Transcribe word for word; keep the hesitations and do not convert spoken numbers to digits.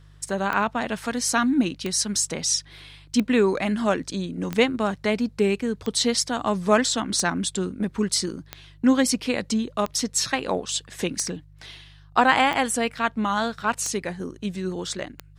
der arbejder for det samme medie som Stas. De blev anholdt i november, da de dækkede protester og voldsom sammenstød med politiet. Nu risikerer de op til tre års fængsel. Og der er altså ikke ret meget retssikkerhed i Hviderusland.